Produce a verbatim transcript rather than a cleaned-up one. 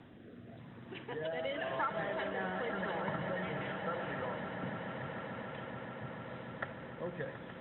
That is proper technical placement. Okay.